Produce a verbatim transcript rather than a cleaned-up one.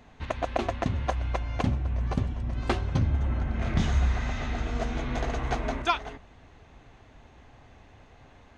Duck!